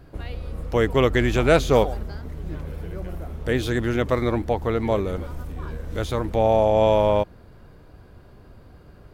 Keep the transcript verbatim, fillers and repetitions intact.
Poi quello che dice adesso penso che bisogna prendere un po' con le molle, essere un po'